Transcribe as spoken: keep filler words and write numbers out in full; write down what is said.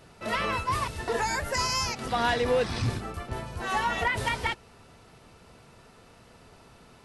Perfect! Pang Hollywood.